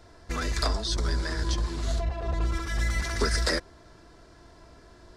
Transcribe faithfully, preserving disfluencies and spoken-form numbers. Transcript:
Might also imagine with